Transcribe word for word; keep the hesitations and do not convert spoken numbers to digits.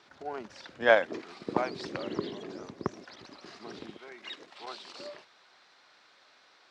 points. Yeah. Five star hotel. Must be very gorgeous.